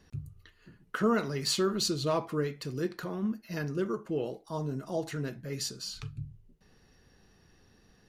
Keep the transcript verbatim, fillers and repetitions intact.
Currently, services operate to Lidcombe and Liverpool on an alternate basis.